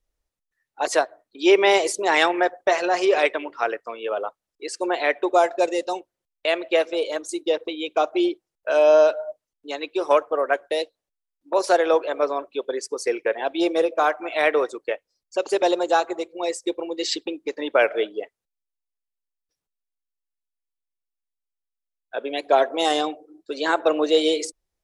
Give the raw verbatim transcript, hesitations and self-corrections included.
अच्छा, ये मैं इसमें आया हूँ, मैं पहला ही आइटम उठा लेता हूँ, ये वाला, इसको मैं ऐड टू कार्ट कर देता हूँ। M cafe, M C cafe, ये काफ़ी यानी कि हॉट प्रोडक्ट है, बहुत सारे लोग अमेजोन के ऊपर इसको सेल कर रहे हैं। अब ये मेरे कार्ट में ऐड हो चुका है। सबसे पहले मैं जाके देखूंगा इसके ऊपर मुझे शिपिंग कितनी पड़ रही है। अभी मैं कार्ट में आया हूँ तो यहाँ पर मुझे ये